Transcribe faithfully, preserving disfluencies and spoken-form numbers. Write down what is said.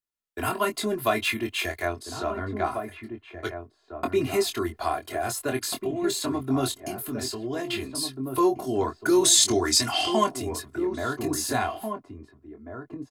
And I'd like to invite you to check out Southern Gothic, a shopping history podcast that explores some of the most infamous legends, folklore, ghost stories, and hauntings of the American South.